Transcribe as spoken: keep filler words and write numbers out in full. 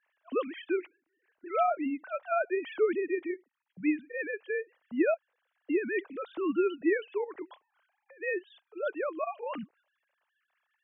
Tanıştır. Ravi Katade şöyle dedi. Biz Enes'e ya yemek nasıldır diye sorduk. Enes radıyallahu anh